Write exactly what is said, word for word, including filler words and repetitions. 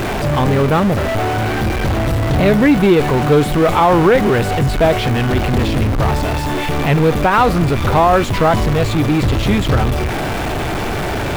on the odometer. Every vehicle goes through our rigorous inspection and reconditioning process, and with thousands of cars, trucks, and S U Vs to choose from,